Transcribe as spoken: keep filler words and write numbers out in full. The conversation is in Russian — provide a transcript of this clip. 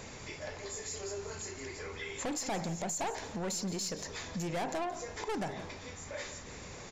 Volkswagen Passat восемьдесят девятого года.